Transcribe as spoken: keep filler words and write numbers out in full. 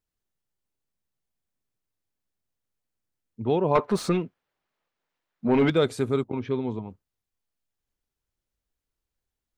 Doğru, haklısın. Bunu bir dahaki sefere konuşalım o zaman.